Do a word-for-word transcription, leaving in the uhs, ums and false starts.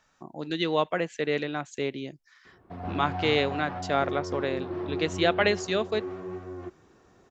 O no llegó a aparecer él en la serie, más que una charla sobre él. Lo que sí apareció fue